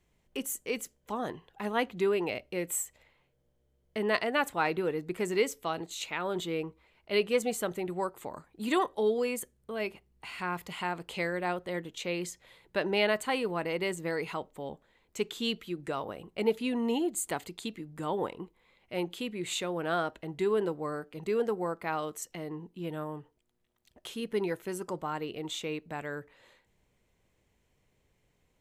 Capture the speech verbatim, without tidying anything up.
it's it's fun. I like doing it. It's and that and that's why I do it, is because it is fun, it's challenging, and it gives me something to work for. You don't always like have to have a carrot out there to chase, but man, I tell you what, it is very helpful to keep you going. And if you need stuff to keep you going and keep you showing up and doing the work and doing the workouts and, you know, keeping your physical body in shape better,